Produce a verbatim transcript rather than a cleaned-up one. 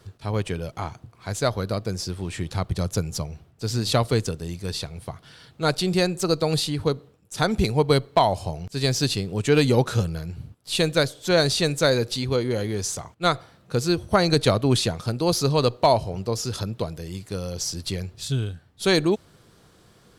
他会觉得啊，还是要回到邓师傅去，他比较正宗，这是消费者的一个想法。那今天这个东西会产品会不会爆红这件事情，我觉得有可能。现在虽然现在的机会越来越少，那可是换一个角度想，很多时候的爆红都是很短的一个时间，是，所以如